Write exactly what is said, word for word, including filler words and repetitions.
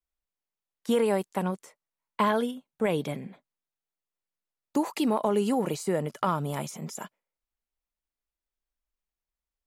Kirjoittanut Ali Braden. Tuhkimo oli juuri syönyt aamiaisensa.